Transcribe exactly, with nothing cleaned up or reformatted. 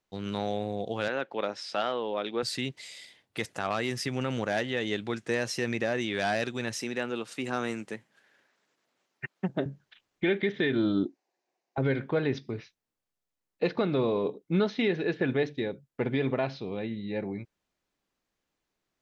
no, o era el acorazado o algo así, que estaba ahí encima de una muralla y él voltea así a mirar y ve a Erwin así mirándolo fijamente. Creo que es el... A ver, ¿cuál es, pues? Es cuando... No, sí, es, es el bestia. Perdió el brazo ahí, Erwin.